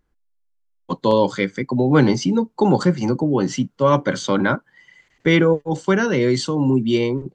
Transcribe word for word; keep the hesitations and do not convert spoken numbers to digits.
todo jefe, como bueno, en sí no como jefe, sino como en sí toda persona, pero fuera de eso, muy bien.